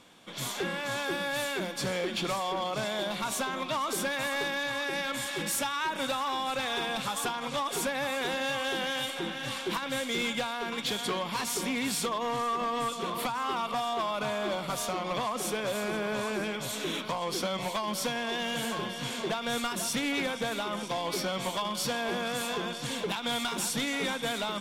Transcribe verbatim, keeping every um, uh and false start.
تکرار حسن قاسم، سردار حسن قاسم. همه میگن که تو هستی زود فقار حسن قاسم. قاسم قاسم دم مستی دلم، قاسم قاسم دم مستی دلم،